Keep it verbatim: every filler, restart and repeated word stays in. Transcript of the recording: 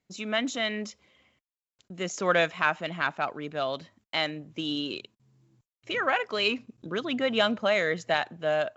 you mentioned this sort of half in, half out rebuild and the theoretically really good young players that the